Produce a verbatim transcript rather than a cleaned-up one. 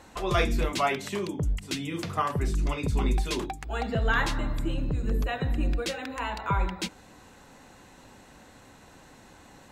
I would like to invite you to the Youth Conference twenty twenty-two. On July fifteenth through the seventeenth, we're going to have our